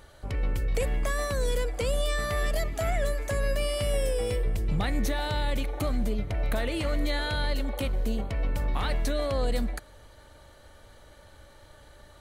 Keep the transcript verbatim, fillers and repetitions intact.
മഞ്ചാടിക്കൊമ്പിൽ കളിയൂഞ്ഞാലും കെട്ടി ആറ്റോരം